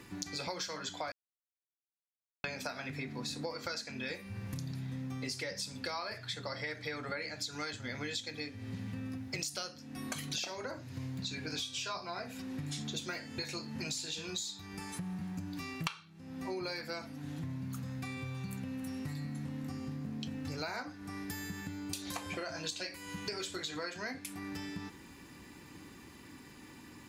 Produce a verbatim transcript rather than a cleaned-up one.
because the whole shoulder is quite with that many people. So what we're first going to do is get some garlic, which I've got here peeled already, and some rosemary, and we're just going to instud the shoulder. So with a sharp knife, just make little incisions all over the lamb, and just take little sprigs of rosemary.